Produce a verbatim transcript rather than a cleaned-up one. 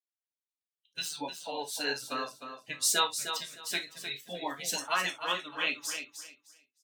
This is what Paul says about himself in Second Timothy four. He says, I have run the race.